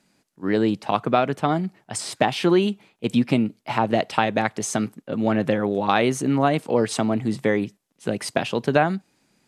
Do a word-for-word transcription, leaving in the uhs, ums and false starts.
really talk about a ton, especially if you can have that tie back to some one of their whys in life or someone who's very like special to them.